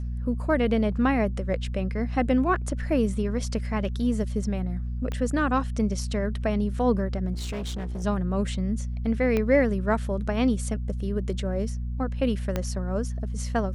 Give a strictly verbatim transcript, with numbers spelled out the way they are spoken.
who courted and admired the rich banker, had been wont to praise the aristocratic ease of his manner, which was not often disturbed by any vulgar demonstration of his own emotions, and very rarely ruffled by any sympathy with the joys, or pity for the sorrows, of his fellow